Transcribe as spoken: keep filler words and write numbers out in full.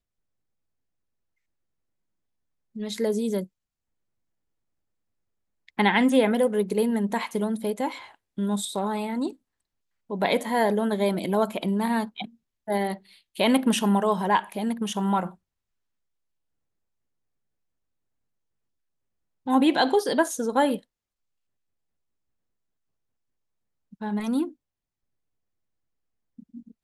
مش لذيذة. انا عندي يعملوا الرجلين من تحت لون فاتح نصها يعني، وبقيتها لون غامق اللي هو كأنها كأنك كأنك مشمراها، لا كأنك مشمرة. هو بيبقى جزء بس صغير. فاهماني؟